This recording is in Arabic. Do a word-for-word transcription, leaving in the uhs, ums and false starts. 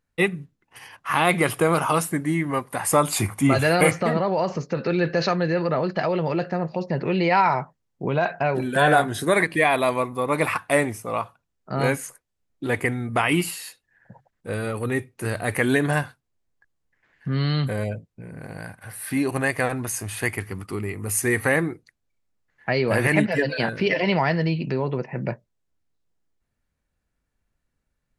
إد حاجة لتامر حسني دي ما بتحصلش ما ده كتير. اللي انا مستغربه اصلا. انت بتقول لي بتاع عمرو دياب، انا قلت اول ما اقول لك تامر حسني هتقول لي يا ولا لا لا وبتاع. مش درجة ليه، لا برضه الراجل حقاني الصراحة. اه. بس لكن بعيش، آه، أغنية أكلمها. امم. آه، آه، في أغنية كمان بس مش فاكر كانت بتقول إيه، بس فاهم. ايوه أغاني بتحب اغانيها، كده. في اغاني معينه ليك برضه بتحبها؟